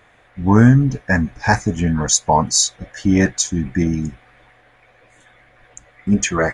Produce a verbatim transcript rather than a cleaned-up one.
Wound and pathogen response appear to be interacting.